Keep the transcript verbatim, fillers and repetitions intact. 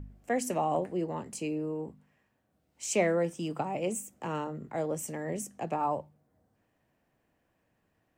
first of all, we want to share with you guys, um, our listeners, about